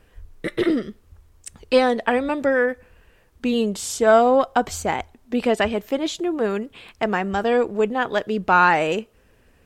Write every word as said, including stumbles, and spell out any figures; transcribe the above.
And I remember being so upset because I had finished New Moon and my mother would not let me buy